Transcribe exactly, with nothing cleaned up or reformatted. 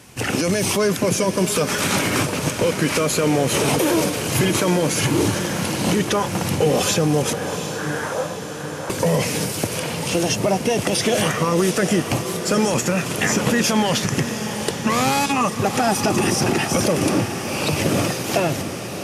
Jamais fait un poisson comme ça. Oh putain, c'est un monstre. Philippe, c'est un monstre. Putain, oh, c'est un monstre. Oh. Je lâche pas la tête parce que... Ah oui, t'inquiète. C'est un monstre, hein. Philippe, c'est un monstre. Ah, la passe, la passe, la passe. Attends. Un.